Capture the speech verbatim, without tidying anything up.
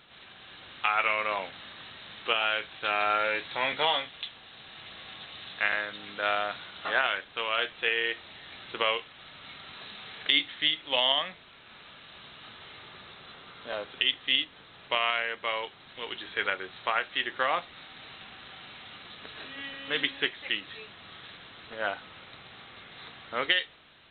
I don't know. But uh, it's Hong Kong. And uh, yeah, so I'd say it's about eight feet long. Yeah, it's eight feet by about, what would you say that is, five feet across? Maybe six feet. Yeah. Okay.